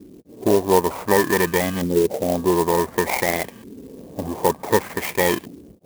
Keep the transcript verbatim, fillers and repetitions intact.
Thought that a float would have been, and they were trying to do it all for shot. And he said, push the float.